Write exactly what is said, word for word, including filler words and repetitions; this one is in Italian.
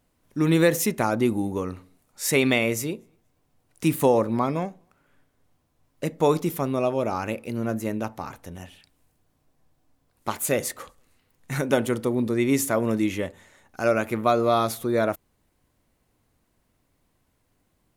L'università di Google. Sei mesi, ti formano e poi ti fanno lavorare in un'azienda partner. Pazzesco. Da un certo punto di vista uno dice, allora che vado a studiare a